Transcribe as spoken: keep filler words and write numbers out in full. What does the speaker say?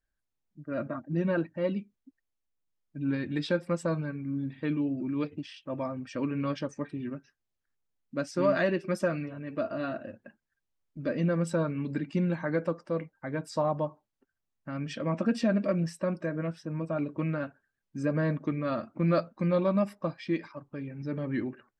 ب- بعقلنا الحالي، اللي اللي شاف مثلا الحلو والوحش، طبعا مش هقول ان هو شاف وحش بس، بس هو مم. عارف مثلا يعني بقى، بقينا مثلا مدركين لحاجات اكتر، حاجات صعبة. يعني مش ما اعتقدش هنبقى بنستمتع بنفس المتعة اللي كنا زمان، كنا كنا كنا لا نفقه شيء حرفيا زي ما بيقولوا.